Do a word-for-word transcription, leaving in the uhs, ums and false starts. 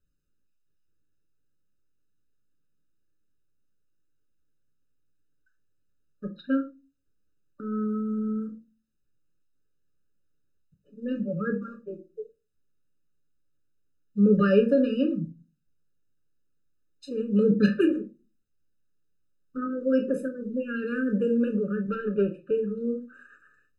अच्छा। अम्म, मैं बहुत बार देखती। मोबाइल तो नहीं है? मोबाइल। हाँ, वही तो समझ नहीं आ रहा, दिन में बहुत बार देखते हो।